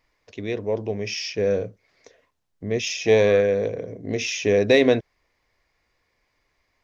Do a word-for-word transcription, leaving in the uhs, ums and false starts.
كبير برضو، مش مش مش دايما